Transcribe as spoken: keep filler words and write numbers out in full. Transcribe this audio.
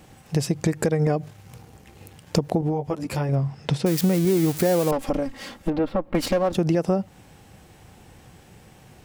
जैसे क्लिक करेंगे आप तो आपको वो ऑफ़र दिखाएगा। दोस्तों इसमें ये यूपीआई वाला ऑफ़र है। तो दोस्तों पिछले बार जो दिया था